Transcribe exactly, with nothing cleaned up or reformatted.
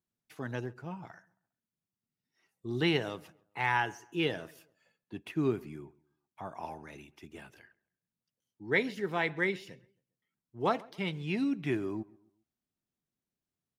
for another car. Live as if the two of you are already together. Raise your vibration. What can you do